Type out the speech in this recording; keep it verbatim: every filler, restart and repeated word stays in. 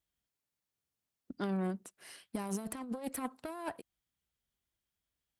Evet. Ya, zaten bu etapta